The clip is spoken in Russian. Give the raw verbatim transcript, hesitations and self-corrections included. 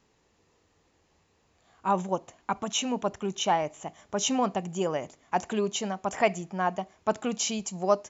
а вот а почему подключается почему он так делает отключено подходить надо подключить вот